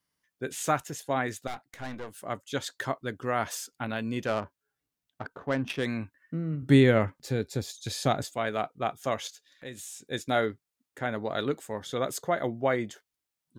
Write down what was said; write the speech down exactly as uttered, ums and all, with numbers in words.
that satisfies that kind of, I've just cut the grass and I need a a quenching mm. beer to to just satisfy that that thirst is is now kind of what I look for. So that's quite a wide